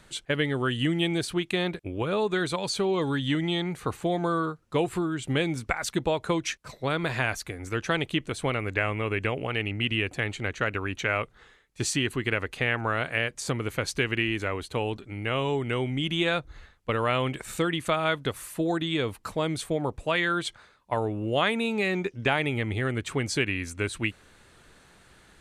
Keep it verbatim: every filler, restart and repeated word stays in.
having a reunion this weekend. Well, there's also a reunion for former Gophers men's basketball coach Clem Haskins. They're trying to keep this one on the down low. They don't want any media attention. I tried to reach out to see if we could have a camera at some of the festivities. I was told no, no media, but around thirty-five to forty of Clem's former players are whining and dining him here in the Twin Cities this week.